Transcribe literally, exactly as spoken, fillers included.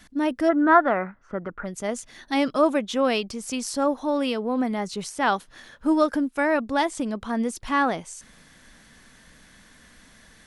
"My good mother," said the princess, "I am overjoyed to see so holy a woman as yourself, who will confer a blessing upon this palace."